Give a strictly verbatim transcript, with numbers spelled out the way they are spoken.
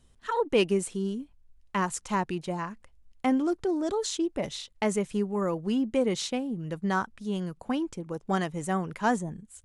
"How big is he?" asked Happy Jack, and looked a little sheepish, as if he were a wee bit ashamed of not being acquainted with one of his own cousins.